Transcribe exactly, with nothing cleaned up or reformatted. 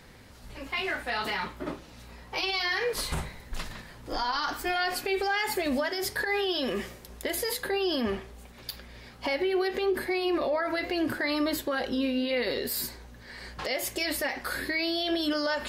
Container fell down. And lots and lots of people ask me, what is cream? This is cream. Heavy whipping cream or whipping cream is what you use. This gives that creamy look